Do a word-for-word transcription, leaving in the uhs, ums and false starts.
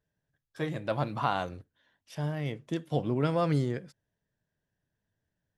เคยเห็นแต่ผ่านๆใช่ที่ผมรู้นะว่ามี